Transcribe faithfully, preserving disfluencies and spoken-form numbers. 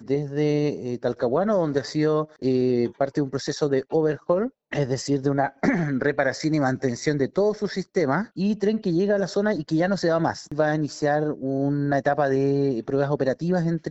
desde eh, Talcahuano, donde ha sido eh, parte de un proceso de overhaul, es decir, de una reparación y mantención de todo su sistema, y tren que llega a la zona y que ya no se va más. Va a iniciar una etapa de pruebas operativas entre